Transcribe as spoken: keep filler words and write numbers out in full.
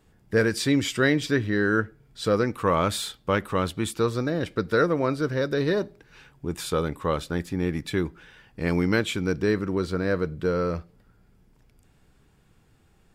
that it seems strange to hear Southern Cross by Crosby, Stills, and Nash, but they're the ones that had the hit with Southern Cross, nineteen eighty-two. And we mentioned that David was an avid uh,